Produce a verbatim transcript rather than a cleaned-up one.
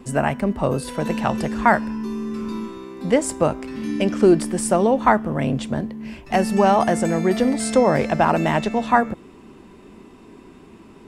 that I composed for the Celtic harp. This book includes the solo harp arrangement as well as an original story about a magical harp